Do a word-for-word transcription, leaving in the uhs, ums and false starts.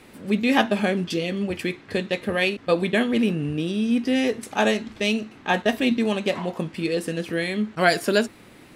We do have the home gym, which we could decorate, but we don't really need it, I don't think. I definitely do want to get more computers in this room. All right, so let's